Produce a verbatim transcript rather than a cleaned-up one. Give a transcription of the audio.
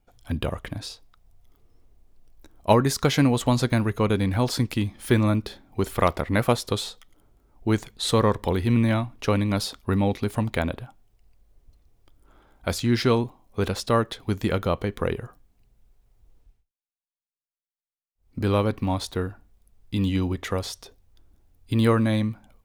and darkness. Our discussion was once again recorded in Helsinki, Finland, with Frater Nefastos, with Soror Polyhymnia joining us remotely from Canada. As usual, let us start with the Agape prayer. Beloved Master, in you we trust. In your name